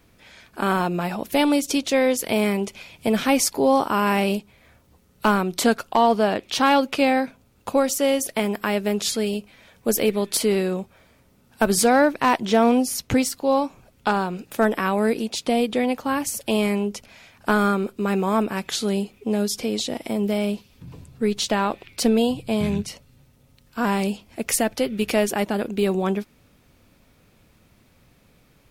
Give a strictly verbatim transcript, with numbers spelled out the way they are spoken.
Um, my whole family's teachers, and in high school I um, took all the childcare courses, and I eventually was able to observe at Jones Preschool um, for an hour each day during a class, and um, my mom actually knows Tasia, and they reached out to me, and I accepted because I thought it would be a wonderful